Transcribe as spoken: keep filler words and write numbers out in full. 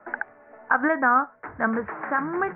அவ்வளோதான், நம்ம செம்ம